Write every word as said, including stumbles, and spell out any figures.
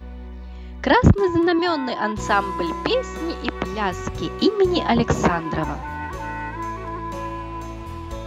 Краснознаменный ансамбль песни и пляски имени Александрова.